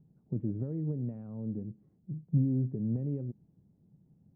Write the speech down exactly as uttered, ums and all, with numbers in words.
which is very renowned and used in many of the